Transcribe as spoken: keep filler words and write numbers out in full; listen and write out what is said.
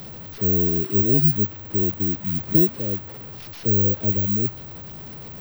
Europamesterskabet i fodbold, øh, og var med